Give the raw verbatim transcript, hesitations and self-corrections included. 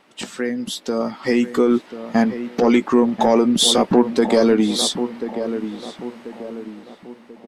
which frames the vehicle, and polychrome columns support the galleries.